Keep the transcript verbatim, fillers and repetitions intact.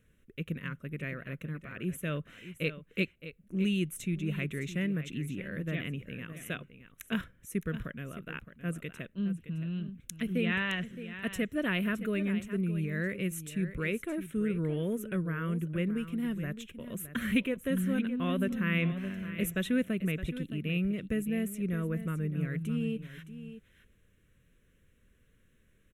it can act like a diuretic in our body. So it, it, it leads to dehydration much easier than anything else. So uh, super important. I love that. That was a good tip. That was a good tip. I think yes. a tip that I have going into the new year is to break our food rules around when we can have vegetables. I get this one all the time, especially with like my picky eating business, you know, with Mama and Me R D.